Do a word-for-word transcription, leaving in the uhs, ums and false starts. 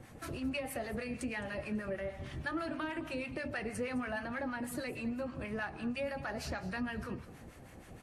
India celebrate ചെയ്യാണ് ഇന്നിവിടെ. നമ്മൾ ഒരുപാട് കേട്ട് പരിചയമുള്ള, നമ്മുടെ മനസ്സിൽ ഇന്നും ഉള്ള ഇന്ത്യയുടെ പല ശബ്ദങ്ങൾക്കും